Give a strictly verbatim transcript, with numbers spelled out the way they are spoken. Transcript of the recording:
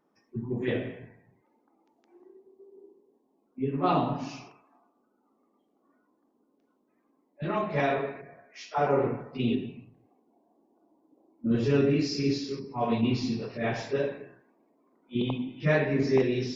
de governo. Irmãos, eu não quero estar a repetir, mas eu disse isso ao início da festa e quero dizer isso